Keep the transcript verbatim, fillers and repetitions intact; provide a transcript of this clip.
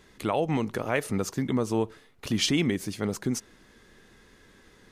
Glauben und Greifen, das klingt immer so klischeemäßig, wenn das Künstler